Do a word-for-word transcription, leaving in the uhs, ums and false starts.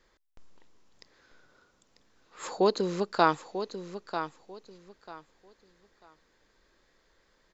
вход в вк вход в вк вход в вк вход в вк